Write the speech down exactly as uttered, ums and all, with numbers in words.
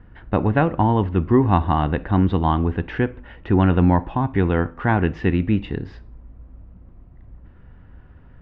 but without all of the brouhaha that comes along with a trip to one of the more popular, crowded city beaches.